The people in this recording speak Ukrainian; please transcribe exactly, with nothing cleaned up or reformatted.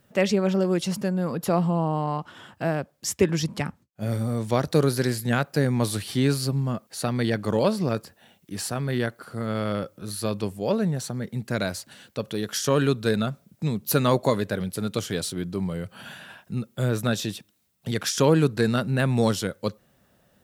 теж є важливою частиною цього е, стилю життя. Варто розрізняти мазохізм саме як розлад і саме як е, задоволення, саме інтерес. Тобто, якщо людина, ну, це науковий термін, це не те, що я собі думаю, е, значить, якщо людина не може от